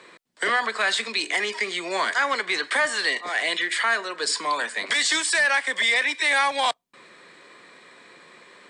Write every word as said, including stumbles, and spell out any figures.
Remember, class, you can be anything you want. I want to be the president. Oh, Andrew, try a little bit smaller thing. Bitch, you said I could be anything I want.